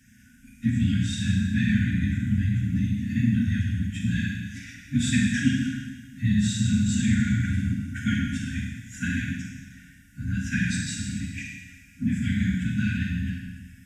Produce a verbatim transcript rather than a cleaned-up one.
If I stand bearing before me from the end of the unfortunate, your central is um, zero to the twenty third, and the thousandth of each. And if I go to that end,